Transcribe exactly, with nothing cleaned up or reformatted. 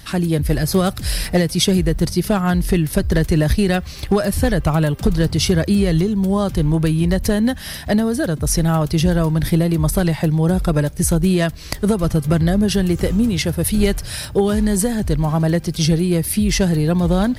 حاليا في الأسواق التي شهدت ارتفاعا في الفترة الأخيرة وأثرت على القدرة الشرائية للمواطن، مبينة أن وزارة الصناعة والتجارة ومن خلال مصالح المراقبة الاقتصادية ضبطت برنامجا لتأمين شفافية ونزاهة المعاملات التجارية في شهر رمضان